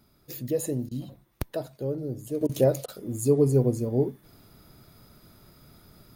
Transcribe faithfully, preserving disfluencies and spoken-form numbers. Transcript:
F Gassendi, Tartonne, zéro quatre, zéro zéro zéro.